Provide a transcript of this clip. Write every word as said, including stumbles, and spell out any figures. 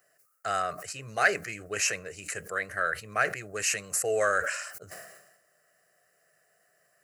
Um, he might be wishing that he could bring her. He might be wishing for